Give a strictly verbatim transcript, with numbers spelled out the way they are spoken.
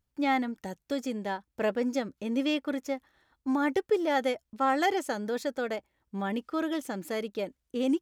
വിജ്ഞാനം, തത്ത്വചിന്ത, പ്രപഞ്ചം എന്നിവയെക്കുറിച്ച് മടുപ്പില്ലാതെ വളരെ സന്തോഷത്തോടെ മണിക്കൂറുകൾ സംസാരിക്കാൻ എനിക്ക്